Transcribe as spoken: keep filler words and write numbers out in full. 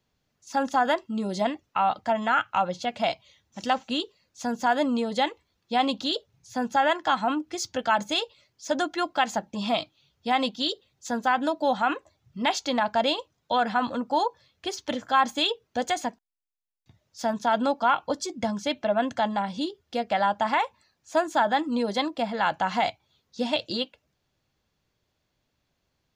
संसाधन नियोजन करना आवश्यक है। मतलब कि संसाधन नियोजन यानी कि संसाधन का हम किस प्रकार से सदुपयोग कर सकते हैं, यानी कि संसाधनों को हम नष्ट ना करें और हम उनको किस प्रकार से बचा सकते। संसाधनों का उचित ढंग से प्रबंध करना ही क्या कहलाता है, संसाधन नियोजन कहलाता है। यह एक